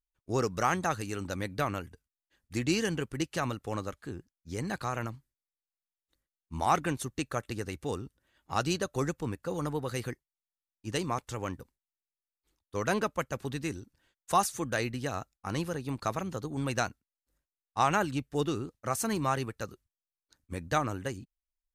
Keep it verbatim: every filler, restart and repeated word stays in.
ஒரு பிராண்டாக இருந்த மெக்டானல்டு திடீரென்று பிடிக்காமல் போனதற்கு என்ன காரணம்? மார்கன் சுட்டிக்காட்டியதைப் போல் அதீத கொழுப்புமிக்க உணவு வகைகள். இதை மாற்ற வேண்டும். தொடங்கப்பட்ட புதிதில் ஃபாஸ்ட் ஃபுட் ஐடியா அனைவரையும் கவர்ந்தது உண்மைதான். ஆனால் இப்போது ரசனை மாறிவிட்டது. மெக்டானல்டை